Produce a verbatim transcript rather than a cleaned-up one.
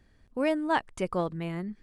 We're in luck, Dick, old man.